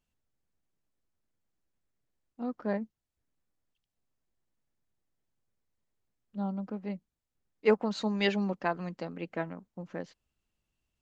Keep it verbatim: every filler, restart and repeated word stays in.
Ok. Não, nunca vi. Eu consumo mesmo o mercado muito americano, confesso.